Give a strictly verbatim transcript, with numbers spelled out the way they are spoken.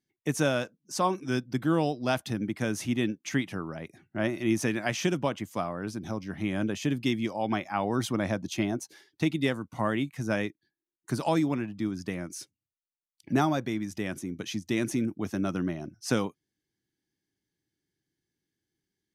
It's a song. The, the girl left him because he didn't treat her right. Right. And he said, I should have bought you flowers and held your hand. I should have gave you all my hours when I had the chance. Take you to every party because I, because all you wanted to do was dance. Now my baby's dancing, but she's dancing with another man. So